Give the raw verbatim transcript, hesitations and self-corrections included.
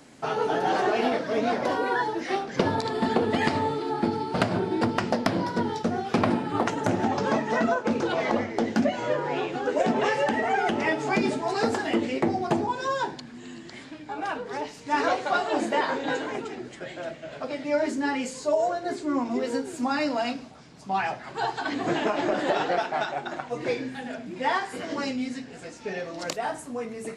Right here, right here. And freeze, we're listening, people. What's going on? I'm out of breath. Now, how fun was that? Okay, there is not a soul in this room who isn't smiling. Smile. Okay, that's the way music, as I spit everywhere, that's the way music